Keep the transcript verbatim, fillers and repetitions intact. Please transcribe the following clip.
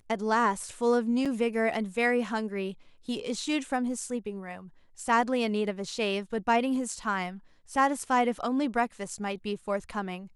At last, full of new vigor and very hungry, he issued from his sleeping room, sadly in need of a shave but biding his time, satisfied if only breakfast might be forthcoming.